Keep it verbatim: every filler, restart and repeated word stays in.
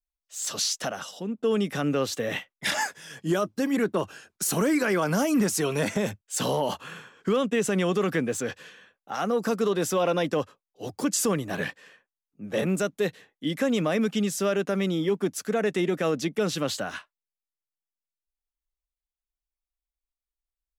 そしたら本当に感動してやってみるとそれ以外はないんですよね。そう、不安定さに驚くんです。あの角度で座らないと落っこちそうになる。便座っていかに前向きに座るためによく作られているかを実感しました。